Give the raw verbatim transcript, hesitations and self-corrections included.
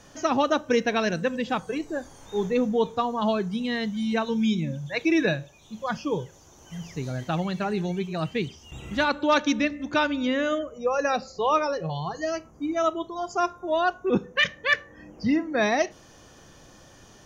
essa roda preta, galera? Devo deixar preta? Ou devo botar uma rodinha de alumínio? Né, querida? O que tu achou? Não sei, galera. Tá, vamos entrar ali e vamos ver o que ela fez. Já tô aqui dentro do caminhão e olha só, galera. Olha aqui, ela botou nossa foto. Que merda.